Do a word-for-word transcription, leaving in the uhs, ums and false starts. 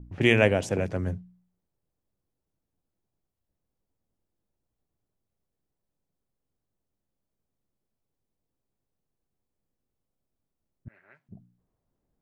Free ragazzeler también.